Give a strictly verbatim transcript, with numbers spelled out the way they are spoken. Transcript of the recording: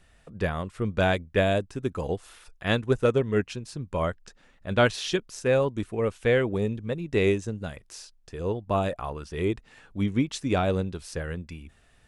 down from Baghdad to the Gulf, and with other merchants embarked, and our ship sailed before a fair wind many days and nights, till, by Allah's aid, we reached the island of Serendib.